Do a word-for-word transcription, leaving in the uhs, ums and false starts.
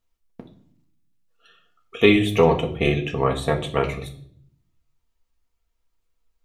Please don't appeal to my sentimentals.